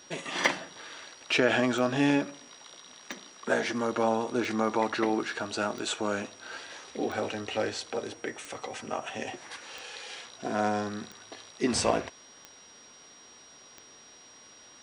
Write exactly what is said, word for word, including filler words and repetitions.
Chair hangs on here. There's your mobile, there's your mobile jaw which comes out this way, all held in place by this big fuck off nut here. Um, inside